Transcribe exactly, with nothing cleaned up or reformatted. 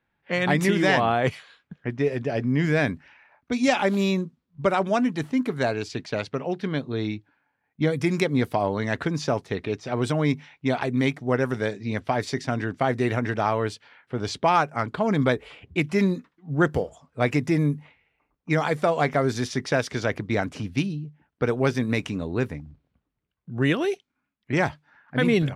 I knew then. I did. I knew then. But yeah, I mean, but I wanted to think of that as success. But ultimately, you know, it didn't get me a following. I couldn't sell tickets. I was only, you know, I'd make whatever the, you know, five, six hundred, five to eight hundred dollars for the spot on Conan, but it didn't ripple. Like it didn't, you know, I felt like I was a success because I could be on T V, but it wasn't making a living. Really? Yeah. I mean, I mean